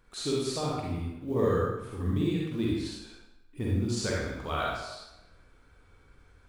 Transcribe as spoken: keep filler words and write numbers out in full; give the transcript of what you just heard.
Sosaki were, for me at least, in the second class.